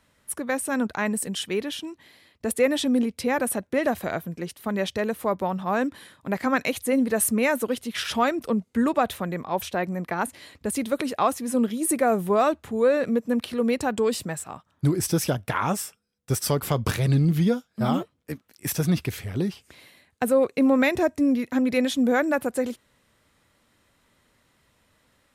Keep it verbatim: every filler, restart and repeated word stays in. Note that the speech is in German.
Gewässern und eines in schwedischen. Das dänische Militär, das hat Bilder veröffentlicht von der Stelle vor Bornholm. Und da kann man echt sehen, wie das Meer so richtig schäumt und blubbert von dem aufsteigenden Gas. Das sieht wirklich aus wie so ein riesiger Whirlpool mit einem Kilometer Durchmesser. Nun ist das ja Gas. Das Zeug verbrennen wir. Ja. Mhm. Ist das nicht gefährlich? Also im Moment hat die, haben die dänischen Behörden da tatsächlich